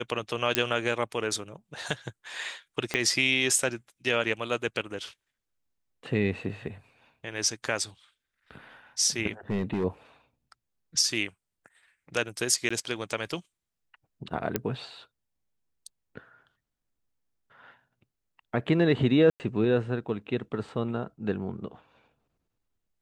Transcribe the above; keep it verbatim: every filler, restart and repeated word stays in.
de pronto no haya una guerra por eso, ¿no? Porque ahí sí estar, llevaríamos las de perder Sí, sí, sí, en ese caso. Sí, definitivo. sí. Dale, entonces si quieres pregúntame tú. Dale, pues. ¿A quién elegirías si pudieras ser cualquier persona del mundo?